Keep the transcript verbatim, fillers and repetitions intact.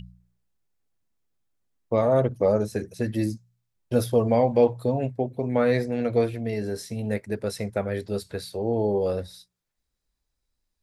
Claro, claro. Você, você diz transformar o balcão um pouco mais num negócio de mesa, assim, né? Que dê pra sentar mais de duas pessoas.